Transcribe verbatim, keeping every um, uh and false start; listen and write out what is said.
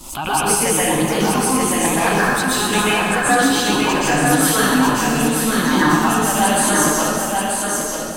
Starosty se neviděli,